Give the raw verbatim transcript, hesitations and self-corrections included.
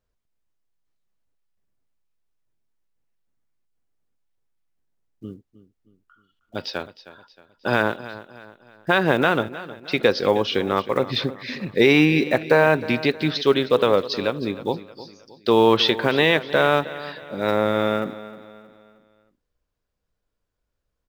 হুম, আচ্ছা। হ্যাঁ, হ্যাঁ, হ্যাঁ, না, না, ঠিক আছে, অবশ্যই না করার কিছু। এই একটা ডিটেকটিভ স্টোরির কথা ভাবছিলাম লিখবো। তো সেখানে একটা আহ